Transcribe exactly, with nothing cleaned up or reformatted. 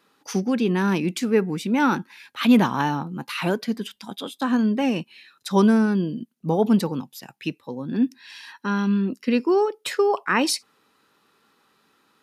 구글이나 유튜브에 보시면 많이 나와요. 막 다이어트에도 좋다 어쩌고저쩌고 하는데 저는 먹어본 적은 없어요. 비폴로는. 음, 그리고 two ice